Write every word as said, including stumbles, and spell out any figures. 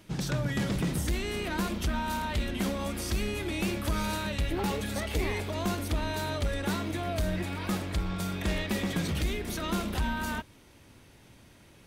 So you can see I'm trying, you won't see me crying. I'll just keep on smiling, I'm good. And it just keeps on